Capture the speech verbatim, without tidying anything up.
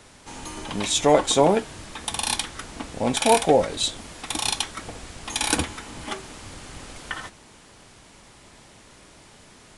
On the strike side, one's clockwise.